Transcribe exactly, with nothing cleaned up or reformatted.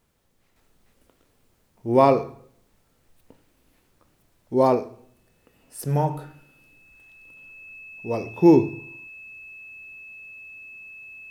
wall, wall, smoke, walku.